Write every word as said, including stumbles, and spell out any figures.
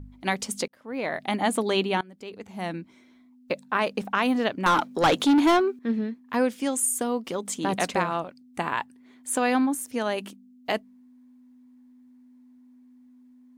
an artistic career. And as a lady on the date with him, if I, if I ended up not liking him, mm-hmm. I would feel so guilty That's about true. that. So I almost feel like at